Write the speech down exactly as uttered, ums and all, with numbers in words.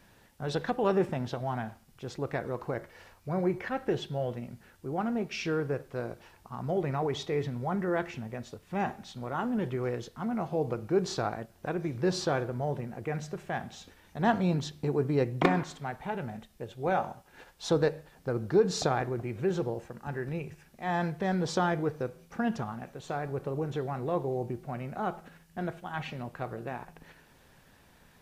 Now, there's a couple other things I want to just look at real quick. When we cut this molding, we want to make sure that the uh, molding always stays in one direction against the fence. And what I'm going to do is I'm going to hold the good side, that would be this side of the molding, against the fence. And that means it would be against my pediment as well, so that the good side would be visible from underneath. And then the side with the print on it, the side with the Windsor One logo, will be pointing up, and the flashing will cover that.